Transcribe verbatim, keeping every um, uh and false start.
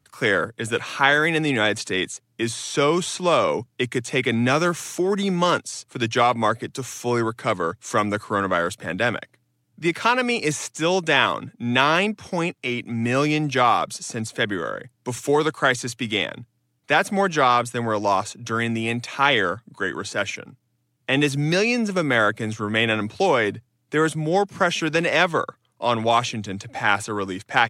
clear is that hiring in the United States is so slow, it could take another forty months for the job market to fully recover from the coronavirus pandemic. The economy is still down nine point eight million jobs since February, before the crisis began. That's more jobs than were lost during the entire Great Recession. And as millions of Americans remain unemployed, there is more pressure than ever on Washington to pass a relief package.